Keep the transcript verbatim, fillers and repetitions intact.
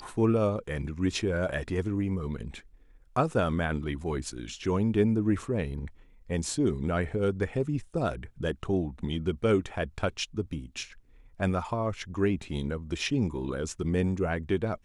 fuller and richer at every moment. Other manly voices joined in the refrain, and soon I heard the heavy thud that told me the boat had touched the beach, and the harsh grating of the shingle as the men dragged it up.